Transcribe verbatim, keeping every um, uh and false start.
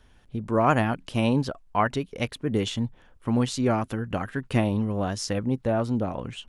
He brought out Kane's Arctic expedition, from which the author, Doctor Kane, realized seventy thousand dollars.